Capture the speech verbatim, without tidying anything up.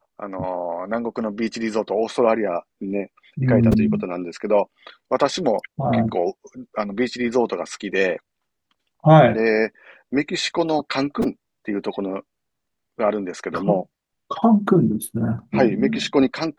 あのー、南国のビーチリゾート、オーストラリアにね、行かれたということなんですけど、私も結構、はい、あの、ビーチリゾートが好きで、はい。で、メキシコのカンクンっていうところがあるんですけども、カンクンですね。はい、メキシコにカン